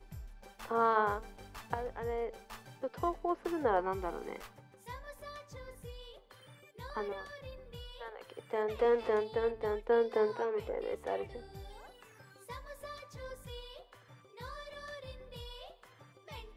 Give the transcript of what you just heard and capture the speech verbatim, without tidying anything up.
ああ、あれ投稿するならなんだろうね。あのなんだっけ、タンタンタンタンタンタンタンタンみたいなやつあるじゃん。